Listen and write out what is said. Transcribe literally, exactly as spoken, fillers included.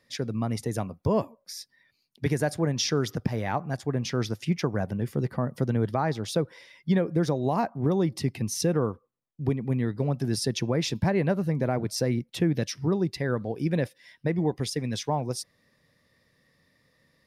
sure the money stays on the books, because that's what ensures the payout and that's what ensures the future revenue for the current, for the new advisor. So, you know, there's a lot really to consider when, when you're going through this situation. Patty, another thing that I would say too, that's really terrible, even if maybe we're perceiving this wrong, let's